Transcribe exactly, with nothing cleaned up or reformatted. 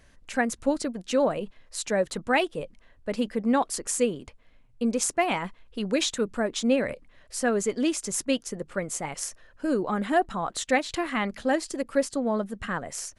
Transported with joy, strove to break it, but he could not succeed. In despair, he wished to approach near it, so as at least to speak to the princess, who, on her part, stretched her hand close to the crystal wall of the palace.